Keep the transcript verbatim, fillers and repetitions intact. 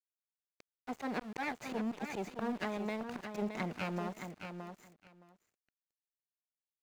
As an adult, he makes his own element, costumes, and armors.